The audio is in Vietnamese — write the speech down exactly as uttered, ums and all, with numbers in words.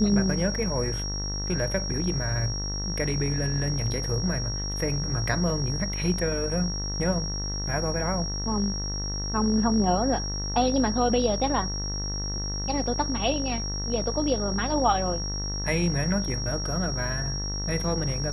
Bà có nhớ cái hồi cái lễ phát biểu gì mà Cardi B lên lên nhận giải thưởng mà mà fan mà cảm ơn những hater đó, nhớ không? Bà có coi cái đó không? Không, không không nhớ rồi. Ê nhưng mà thôi bây giờ chắc là chắc là tôi tắt máy đi nha. Bây giờ tôi có việc rồi, má tôi gọi rồi. Ê mà đang nói chuyện đỡ cỡ mà bà. Ê thôi mình hẹn gặp